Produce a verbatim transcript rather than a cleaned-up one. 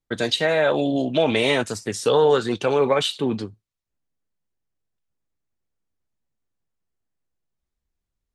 O importante é o momento, as pessoas, então eu gosto de tudo.